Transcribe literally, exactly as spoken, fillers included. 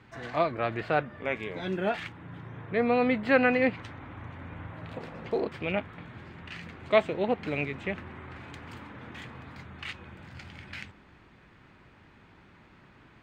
Ah, grabe sad. Lagi oh. Andra. May mga midya na ni oy. Uhot man na. Kaso uhot lang gid siya.